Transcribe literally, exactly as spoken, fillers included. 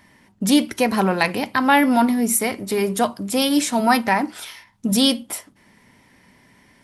জিতকে ভালো লাগে। আমার মনে হয়েছে যে য- যেই সময়টায় জিত